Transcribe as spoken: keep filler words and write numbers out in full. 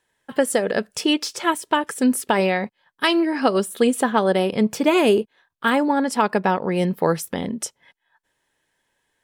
Episode of Teach, TaskBox, Inspire. I'm your host, Lisa Holiday, and today I want to talk about reinforcement.